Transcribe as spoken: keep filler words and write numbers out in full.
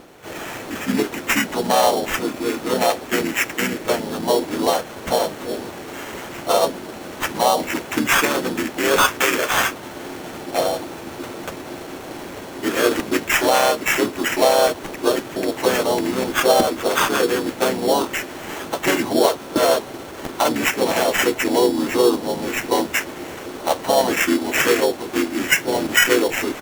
Look at cheaper models, they're not finished anything remotely like the Concord. Um, models of two seventy S S. Um, it has a big slide, a super slide, great floor plan on the inside. As I said, everything works. I tell you what, uh, I'm just going to have such a low reserve on this, folks. I promise it will sell, but it is going to sell. So